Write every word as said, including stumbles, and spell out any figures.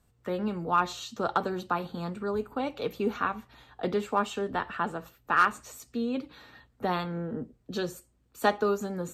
thing and wash the others by hand really quick. If you have a dishwasher that has a fast speed, then just set those in the